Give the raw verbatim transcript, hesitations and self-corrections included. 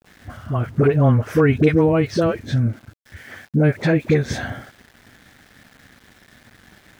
I've put it on the free giveaway sites and no takers.